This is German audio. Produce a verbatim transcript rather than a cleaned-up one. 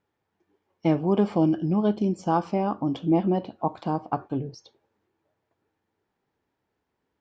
Er wurde von Nurettin Zafer und Mehmet Oktav abgelöst.